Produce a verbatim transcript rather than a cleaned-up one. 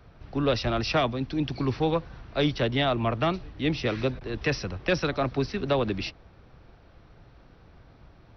كله عشان الشعب انتوا انتوا كله فوق اي تشاديان المردان يمشي على قد تيست ده تيست ده كان بوزيتيف ده وده بيشي